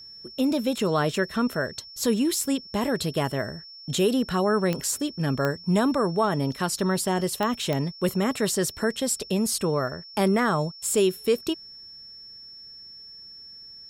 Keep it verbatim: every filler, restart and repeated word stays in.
Individualize your comfort so you sleep better together. J D Power ranks Sleep Number number one in customer satisfaction with mattresses purchased in-store. And now, save fifty...